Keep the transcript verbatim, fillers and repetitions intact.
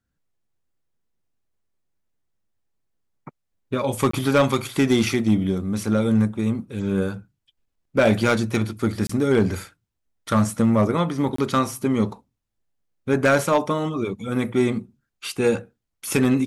Ya o fakülteden fakülteye değişiyor diye biliyorum. Mesela örnek vereyim. e, belki Hacettepe Tıp Fakültesi'nde öyledir. Çan sistemi vardır ama bizim okulda çan sistemi yok. Ve ders alttan alma da yok. Örnek vereyim işte senenin